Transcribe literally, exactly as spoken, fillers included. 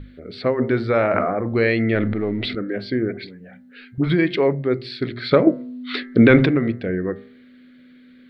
ሰው እንደዛ አርጎ ያኛል ብሎ ስለሚያስብ ይመስለኛል ብዙ የጮህበት ስልክ ሰው እንደንተ ነው የሚታየው በቃ